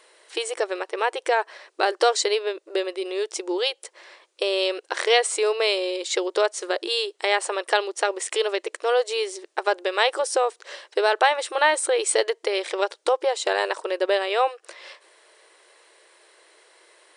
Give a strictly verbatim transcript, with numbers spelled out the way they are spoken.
פיזיקה ומתמטיקה, בעל תואר שני במדיניות ציבורית. אחרי הסיום שירותו הצבאי היה סמנכ"ל מוצר בסקרינובי טכנולוגיז, עבד במייקרוסופט, וב-אלפיים ושמונה עשרה ייסד את חברת אוטופיה שעליה אנחנו נדבר היום.